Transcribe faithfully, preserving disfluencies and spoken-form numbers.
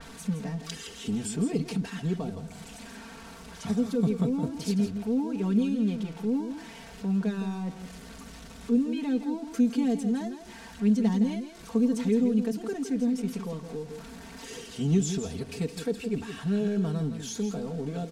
있습니다. 이 뉴스 왜 이렇게 많이 봐요? 자극적이고 재밌고 연예인 얘기고 뭔가 은밀하고 불쾌하지만 왠지 나는 거기서 자유로우니까 손가락질도 할 수 있을 것 같고. 이 뉴스가 이렇게 트래픽이 많을 만한 뉴스인가요? 우리가